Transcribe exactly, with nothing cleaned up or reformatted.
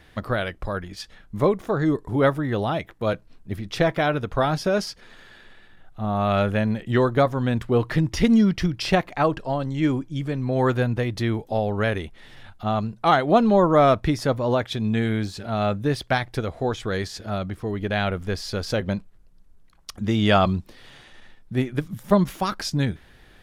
Democratic parties. Vote for who, whoever you like, but if you check out of the process, uh, then your government will continue to check out on you even more than they do already. Um, all right, one more uh, piece of election news. Uh, this back to the horse race uh, before we get out of this uh, segment. The, um, the the from Fox News.